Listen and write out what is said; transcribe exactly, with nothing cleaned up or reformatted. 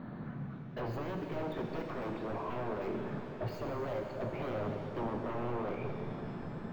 As they began to decorate the highway, a silhouette appeared in the doorway.